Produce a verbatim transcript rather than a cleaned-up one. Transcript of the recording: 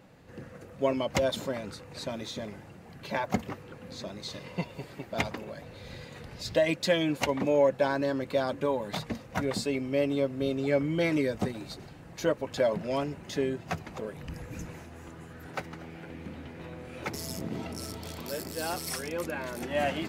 One of my best friends, Sonny Schindler, Captain Sonny Schindler, by the way. Stay tuned for more Dynamic Outdoors. You'll see many, many, many of these. Triple tail, one, two, three. Lift up, reel down. Yeah, he's